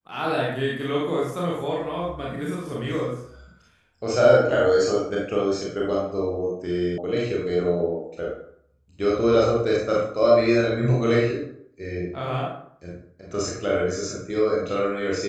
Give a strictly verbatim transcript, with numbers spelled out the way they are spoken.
¡Hala! Qué, qué loco! Eso está mejor, ¿no? Mantienes a tus amigos. O sea, claro, eso dentro de siempre cuando te colegio, pero claro, yo tuve la suerte de estar toda mi vida en el mismo colegio. eh, Ajá. en- entonces, claro, en ese sentido, entrar a la universidad